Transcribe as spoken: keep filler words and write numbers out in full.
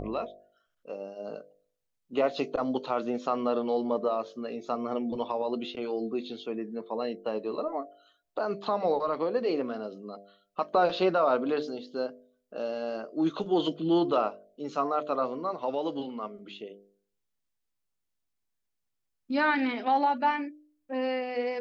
Ee, gerçekten bu tarz insanların olmadığı, aslında insanların bunu havalı bir şey olduğu için söylediğini falan iddia ediyorlar ama ben tam olarak öyle değilim en azından. Hatta şey de var, bilirsin işte, e, uyku bozukluğu da insanlar tarafından havalı bulunan bir şey. Yani valla ben e,